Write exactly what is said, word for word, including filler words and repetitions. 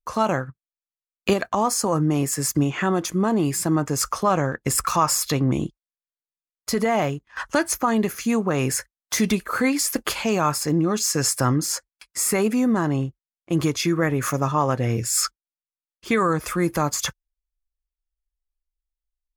clutter. It also amazes me how much money some of this clutter is costing me. Today, let's find a few ways to decrease the chaos in your systems, save you money, and get you ready for the holidays. Here are three thoughts to